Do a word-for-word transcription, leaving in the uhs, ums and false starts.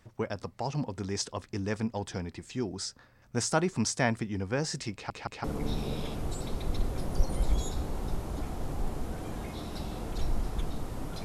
were at the bottom of the list of eleven alternative fuels. The study from Stanford University